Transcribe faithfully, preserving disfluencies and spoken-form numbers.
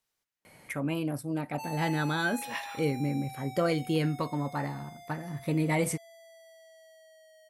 Mucho menos, una catalana más, Claro. eh, me me faltó el tiempo como para para generar ese